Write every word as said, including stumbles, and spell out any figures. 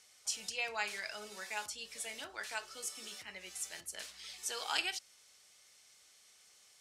to D I Y your own workout tee, because I know workout clothes can be kind of expensive. So all you have to